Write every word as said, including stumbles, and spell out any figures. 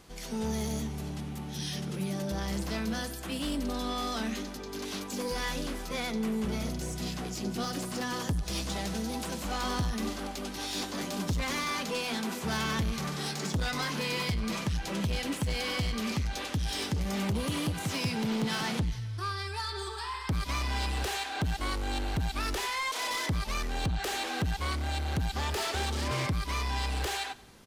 Realize there must be more to life than this. Reaching for the stars, traveling so far, like a dragonfly. Just grab my hand from heaven sent. We're ready tonight.